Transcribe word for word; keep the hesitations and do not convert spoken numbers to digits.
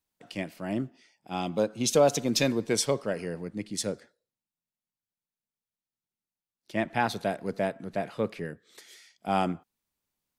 can't frame. Um, but he still has to contend with this hook right here, with Nicky's hook. Can't pass with that with that with that hook here. Um,